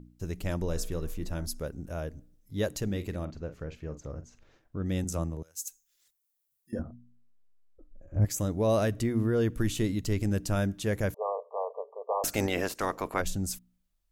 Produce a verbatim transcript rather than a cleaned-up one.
to the Campbell ice field a few times, but uh, yet to make it onto that fresh field. So it remains on the list. Yeah. Excellent. Well, I do really appreciate you taking the time, Jack. I've asking you historical questions.